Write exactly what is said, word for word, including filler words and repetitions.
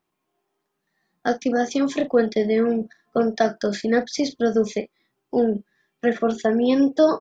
Activación frecuente de un contacto sinapsis produce un reforzamiento